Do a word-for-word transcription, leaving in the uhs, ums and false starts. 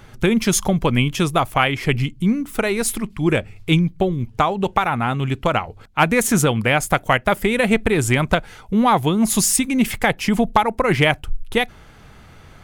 componentes da faixa de infraestrutura em Pontal do Paraná, no litoral. A decisão desta quarta-feira representa um avanço significativo para o projeto, que é